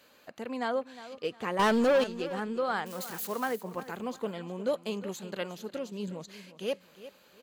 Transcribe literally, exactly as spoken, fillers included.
ha terminado eh, calando y llegando a nuestra forma de comportarnos con el mundo e incluso entre nosotros mismos, que